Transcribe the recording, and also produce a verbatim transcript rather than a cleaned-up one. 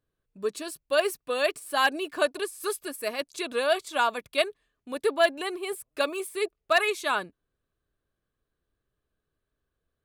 بہٕ چھس پٔزۍ پٲٹھۍ سارنٕے خٲطرٕ سُستہٕ صحت چہ رٲچھ راوٹھ کین متبادلن ہنٛز کٔمی سۭتۍ پریشان۔